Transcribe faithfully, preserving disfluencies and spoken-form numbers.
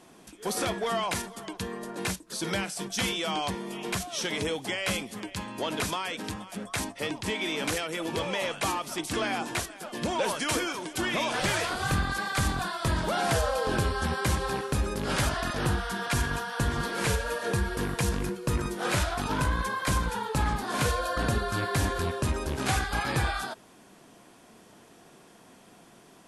What's up, world? It's the Master G, y'all. Sugar Hill Gang, Wonder Mike, and Diggity. I'm out here with my man Bob Sinclair. One, Let's do two, it. Three, Come on, hit it.